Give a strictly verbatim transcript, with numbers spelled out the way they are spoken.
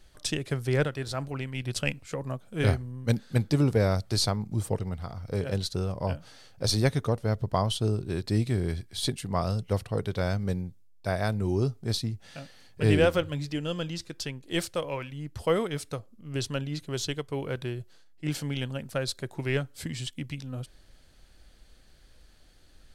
til at kan være der. Det er det samme problem i I D tre, sjovt nok. Ja, øhm. men, men det vil være det samme udfordring, man har øh, ja. alle steder. Og, ja. Altså, jeg kan godt være på bagsædet. Det er ikke sindssygt meget lofthøjde, der er, men der er noget, vil jeg sige. Ja. Men det er i hvert fald, man kan sige, det er jo noget, man lige skal tænke efter og lige prøve efter, hvis man lige skal være sikker på, at øh, hele familien rent faktisk skal kunne være fysisk i bilen også.